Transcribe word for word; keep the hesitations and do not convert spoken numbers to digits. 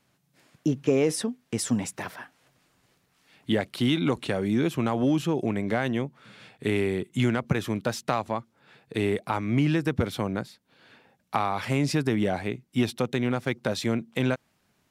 y que eso es una estafa. Y aquí lo que ha habido es un abuso, un engaño eh, y una presunta estafa eh, a miles de personas, a agencias de viaje, y esto ha tenido una afectación en la